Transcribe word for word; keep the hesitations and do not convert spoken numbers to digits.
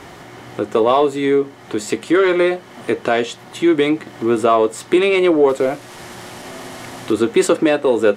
that allows you to securely attach tubing without spilling any water to the piece of metal that